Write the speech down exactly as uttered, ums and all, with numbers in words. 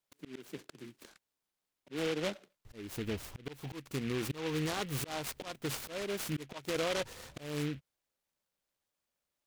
devia ser trinta. Não é verdade? É isso, Adolfo. Adolfo Gutkin, nos Não Alinhados, às quartas-feiras e a qualquer hora em